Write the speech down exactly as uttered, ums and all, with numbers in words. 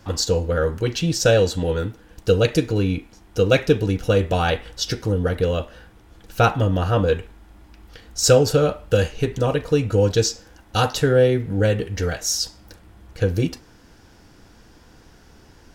store where a witchy saleswoman, delectably, delectably played by Strickland regular Fatma Muhammad, sells her the hypnotically gorgeous Attirer red dress. Kavit